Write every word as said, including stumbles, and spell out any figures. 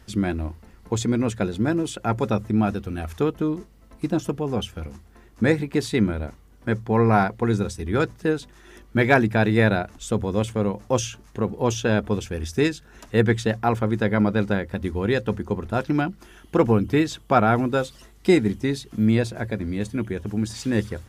Ο σημερινός καλεσμένος, από τα θυμάται τον εαυτό του, ήταν στο ποδόσφαιρο. Μέχρι και σήμερα, με πολλά, πολλές δραστηριότητες, μεγάλη καριέρα στο ποδόσφαιρο ως, προ, ως ποδοσφαιριστής, έπαιξε ΑΒΓΔ κατηγορία, τοπικό πρωτάθλημα, προπονητής, παράγοντας και ιδρυτής μιας ακαδημίας, την οποία θα πούμε στη συνέχεια.